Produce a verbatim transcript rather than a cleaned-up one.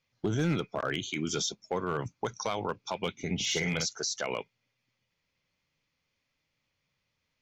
Within the party, he was a supporter of Wicklow Republican Seamus Costello.